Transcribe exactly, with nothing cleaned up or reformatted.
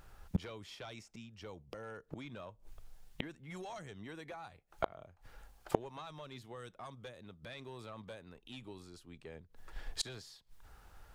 Joe Shiesty, Joe Burt. We know. You're, you are him. You're the guy. Uh, for what my money's worth, I'm betting the Bengals and I'm betting the Eagles this weekend. It's just...